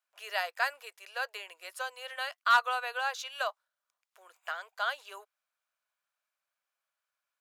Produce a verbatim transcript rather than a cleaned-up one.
गिरायकान घेतिल्लो देणगेचो निर्णय आगळो वेगळो आशिल्लो, पूण तांकां येव